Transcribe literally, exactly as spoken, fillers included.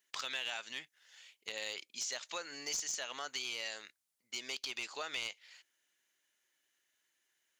Première Avenue. Euh, ils servent pas nécessairement des, euh, des mets québécois, mais